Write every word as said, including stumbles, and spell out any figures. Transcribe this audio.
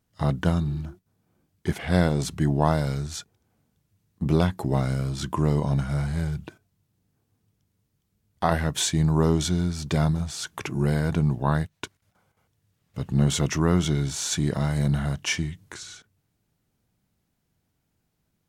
are done. If hairs be wires, black wires grow on her head. I have seen roses damasked red and white, but no such roses see I in her cheeks.